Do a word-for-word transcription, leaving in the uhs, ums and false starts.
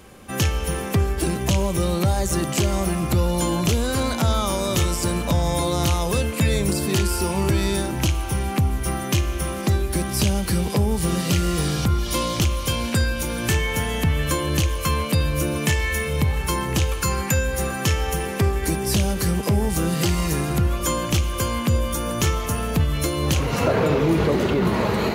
And all the lies that drown in golden hours, and all our dreams feel so real. Good time, come over here. Good time, come over here.